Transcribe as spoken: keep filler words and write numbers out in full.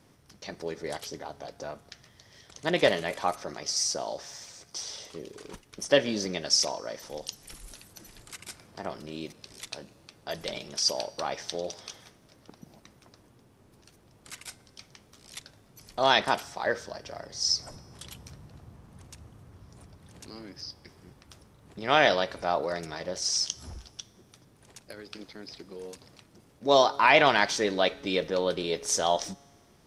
Can't believe we actually got that dub. I'm gonna get a Nighthawk for myself, too. Instead of using an assault rifle. I don't need a, a dang assault rifle. Oh, I got Firefly jars. Nice. You know what I like about wearing Midas? Everything turns to gold. Well, I don't actually like the ability itself,